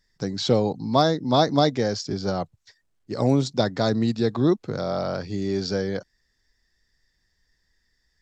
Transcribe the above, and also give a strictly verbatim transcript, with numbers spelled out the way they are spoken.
things. So my my my guest is uh he owns That Guy Media Group. Uh, he is a